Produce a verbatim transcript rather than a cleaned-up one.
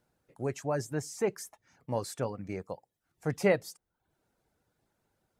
which was the sixth most stolen vehicle. For tips,